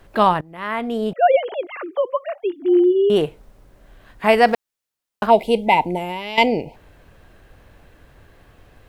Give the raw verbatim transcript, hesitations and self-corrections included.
ก่อนหน้านี้ตัวปกติดีใครจะเป็นเขาคิดแบบนั้น